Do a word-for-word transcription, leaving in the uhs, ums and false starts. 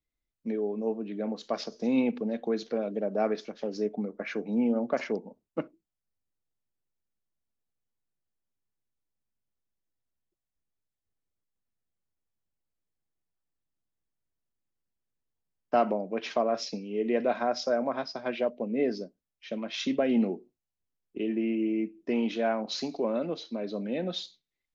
meu novo, digamos, passatempo, né? Coisas pra, agradáveis para fazer com o meu cachorrinho. É um cachorro. Tá bom, vou te falar assim. Ele é da raça, é uma raça japonesa, chama Shiba Inu. Ele tem já uns cinco anos, mais ou menos.